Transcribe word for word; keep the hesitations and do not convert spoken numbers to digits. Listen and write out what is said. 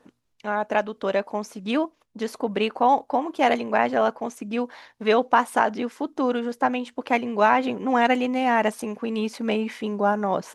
a tradutora conseguiu descobrir qual, como que era a linguagem, ela conseguiu ver o passado e o futuro, justamente porque a linguagem não era linear, assim, com início, meio e fim, igual a nossa.